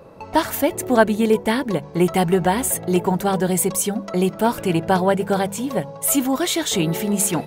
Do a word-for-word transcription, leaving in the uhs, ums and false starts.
Parfaite pour habiller les tables, les tables basses, les comptoirs de réception, les portes et les parois décoratives. Si vous recherchez une finition